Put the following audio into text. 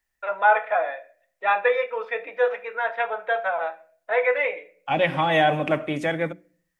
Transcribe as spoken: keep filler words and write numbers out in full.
मार खाया है। जानते ही है कि उसके टीचर से कितना अच्छा बनता था, है कि नहीं? अरे हाँ यार, मतलब टीचर के तो